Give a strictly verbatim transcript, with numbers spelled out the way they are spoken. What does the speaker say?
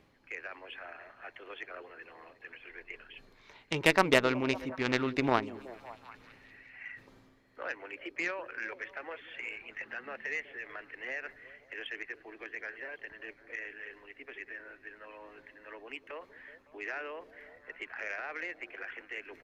que damos a, a todos y cada uno de, no, de nuestros vecinos. ¿En qué ha cambiado el municipio en el último año? No, el municipio lo que estamos eh, intentando hacer es eh, mantener esos servicios públicos de calidad, tener el, el, el municipio sigue teniendo, teniendo lo bonito, cuidado, es decir, agradable, es decir, que la gente lo